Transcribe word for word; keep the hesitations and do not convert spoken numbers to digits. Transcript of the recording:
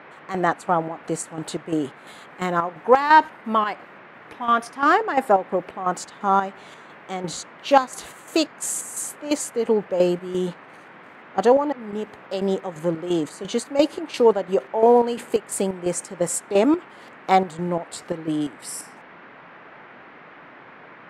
and that's where I want this one to be. And I'll grab my plant tie, my Velcro plant tie, and just fix this little baby. I don't want to nip any of the leaves, so just making sure that you're only fixing this to the stem and not the leaves.